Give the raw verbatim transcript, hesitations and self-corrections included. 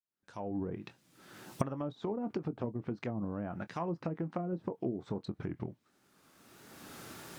Cole Reed. One of the most sought-after photographers going around, Nicole has taken photos for all sorts of people.